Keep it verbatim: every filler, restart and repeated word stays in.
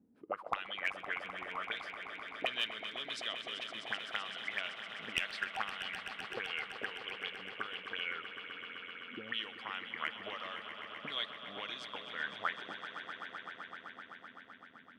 of climbing as he goes into the Olympics. And then when the Olympics got pushed, we kind of found that we had the extra time to go a little bit deeper into real climbing. Like, what are, you know, like, what is Boulder? Like,